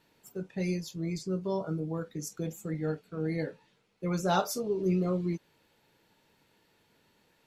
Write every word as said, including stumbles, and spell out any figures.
The pay is reasonable and the work is good for your career. There was absolutely no reason